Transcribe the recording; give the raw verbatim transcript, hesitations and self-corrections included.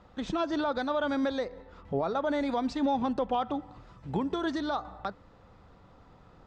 కృష్ణా జిల్లా గన్నవరం ఎమ్మెల్యే వల్లభనేని వంశీమోహన్తో పాటు గుంటూరు జిల్లా